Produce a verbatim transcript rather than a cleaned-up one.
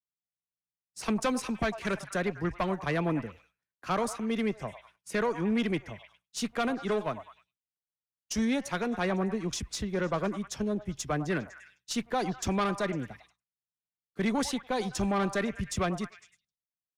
삼 점 삼팔 캐럿짜리 물방울 다이아몬드, 가로 삼 밀리미터, 세로 육 밀리미터, 시가는 일억 원. 주위에 작은 다이아몬드 육십칠 개를 박은 이 천연 비치 반지는 시가 육천만 원짜리입니다. 그리고 시가 이천만 원짜리 비치 반지